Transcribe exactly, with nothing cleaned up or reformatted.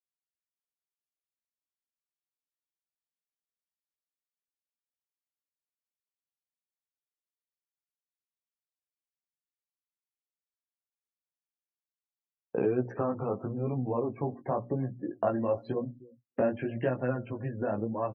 Evet kanka hatırlıyorum. Bu arada çok tatlı bir animasyon. Ben çocukken falan çok izlerdim.